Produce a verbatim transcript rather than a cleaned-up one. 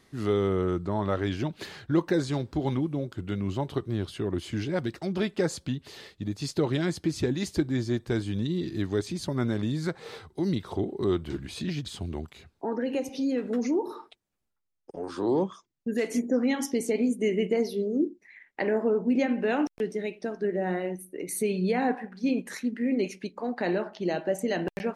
dans la région. L'occasion pour nous donc de nous entretenir sur le sujet avec André Caspi. Il est historien et spécialiste des États-Unis et voici son analyse au micro de Lucie Gilson donc. André Caspi, bonjour. Bonjour. Vous êtes historien spécialiste des États-Unis. Alors, William Burns, le directeur de la C I A, a publié une tribune expliquant qu'alors qu'il a passé la majeure